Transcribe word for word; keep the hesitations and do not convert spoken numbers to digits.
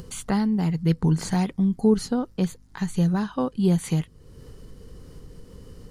estándar de pulsar un cursor es hacia abajo y hacia arriba.